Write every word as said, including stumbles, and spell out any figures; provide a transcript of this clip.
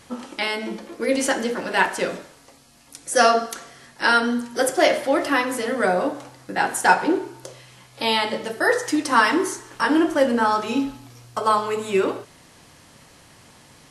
And we're going to do something different with that too. So um, let's play it four times in a row without stopping. And the first two times, I'm going to play the melody along with you.